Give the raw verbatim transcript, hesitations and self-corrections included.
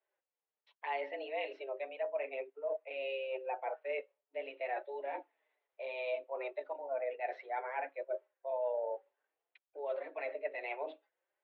a ese nivel, sino que mira, por ejemplo, eh, en la parte de literatura, eh, exponentes como Gabriel García Márquez pues, o, u otros exponentes que tenemos